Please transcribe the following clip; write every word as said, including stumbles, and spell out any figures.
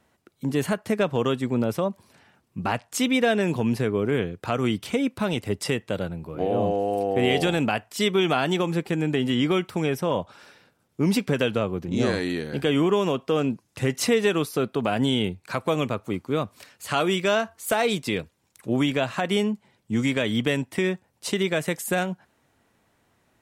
이제 사태가 벌어지고 나서 맛집이라는 검색어를 바로 이 K팡이 대체했다라는 거예요. 예전엔 맛집을 많이 검색했는데 이제 이걸 통해서 음식 배달도 하거든요. 예, 예. 그러니까 이런 어떤 대체제로서 또 많이 각광을 받고 있고요. 사 위가 사이즈, 오 위가 할인, 육 위가 이벤트, 칠 위가 색상,